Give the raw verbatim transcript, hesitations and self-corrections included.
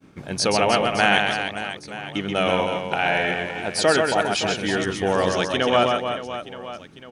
And so, and when so I went with Mac, Mac, Mac even though I had started Fly Fishing a few years before, I was like, you know what?